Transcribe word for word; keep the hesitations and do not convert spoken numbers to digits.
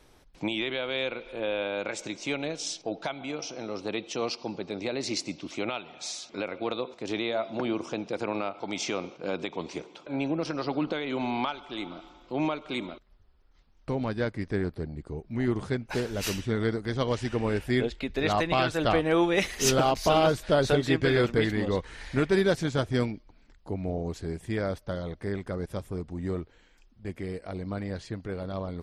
Ni debe haber eh, restricciones o cambios en los derechos competenciales institucionales. Les recuerdo que sería muy urgente hacer una comisión eh, de concierto. Ninguno se nos oculta que hay un mal clima, un mal clima. Toma ya criterio técnico. Muy urgente la comisión de concierto, que es algo así como decir los criterios técnicos del P N V son, la pasta son, es el criterio técnico. ¿No tenéis la sensación, como se decía hasta aquel cabezazo de Puyol, de que Alemania siempre ganaba en el